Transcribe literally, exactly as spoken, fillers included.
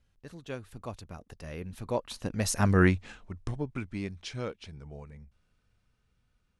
Little Joe forgot about the day and forgot that Miss Amory would probably be in church in the morning.